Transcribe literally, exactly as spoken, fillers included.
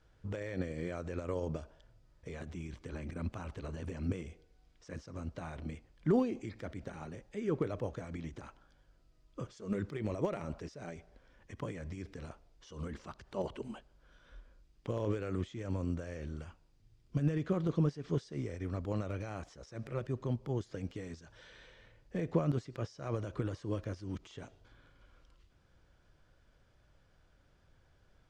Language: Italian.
Bene, e ha della roba, e a dirtela in gran parte la deve a me, senza vantarmi. Lui il capitale e io quella poca abilità. Sono il primo lavorante, sai, e poi a dirtela sono il factotum. Povera Lucia Mondella. Me ne ricordo come se fosse ieri, una buona ragazza, sempre la più composta in chiesa. E quando si passava da quella sua casuccia...